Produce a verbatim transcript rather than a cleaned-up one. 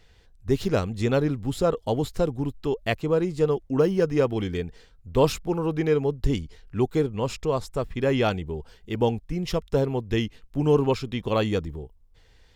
দেখিলাম জেনারেল বুসার অবস্থার গুরুত্ব একেবারেই যেন উড়াইয়া দিয়া বলিলেন, দশ পনেরো দিনের মধ্যেই লোকের নষ্ট আস্থা ফিরাইয়া আনিব এবং তিন সপ্তাহের মধ্যেই পুনর্ব্বসতি করাইয়া দিব